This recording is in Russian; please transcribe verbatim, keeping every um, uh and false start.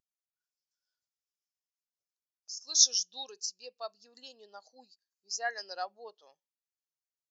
слышишь дура тебе по объявлению нахуй взяли на работу